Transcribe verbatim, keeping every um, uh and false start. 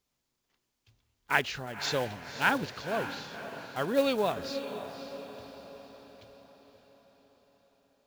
I tried so hard. I was close. I really was.